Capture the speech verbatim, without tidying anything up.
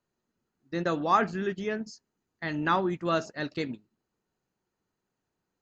then the world's religions, and now it was alchemy.